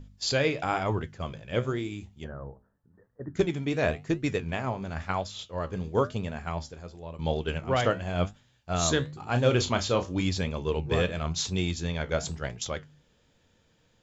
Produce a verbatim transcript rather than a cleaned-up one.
say I were to come in every, you know, it couldn't even be that. It could be that now I'm in a house, or I've been working in a house that has a lot of mold in it. I'm right. starting to have, um, symptoms. I notice myself wheezing a little bit, right. and I'm sneezing. I've got some drainage. So I